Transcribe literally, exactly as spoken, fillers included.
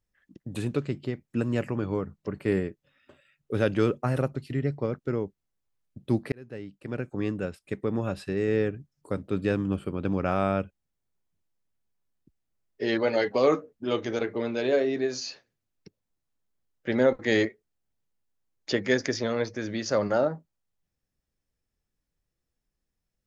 Yo siento que hay que planearlo mejor, porque, o sea, yo hace rato quiero ir a Ecuador, pero tú que eres de ahí, ¿qué me recomiendas? ¿Qué podemos hacer? ¿Cuántos días nos podemos demorar? Eh, bueno, a Ecuador lo que te recomendaría ir es, primero que cheques que si no necesites visa o nada.